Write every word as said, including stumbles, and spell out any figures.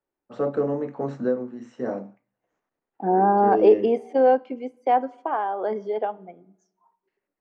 Só que eu não me considero um viciado. Ah, porque... isso é o que o viciado fala, geralmente.